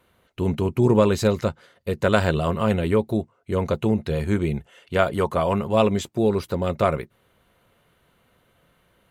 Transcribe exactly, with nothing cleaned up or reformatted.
Tuntuu turvalliselta, että lähellä on aina joku, jonka tuntee hyvin ja joka on valmis puolustamaan tarvit.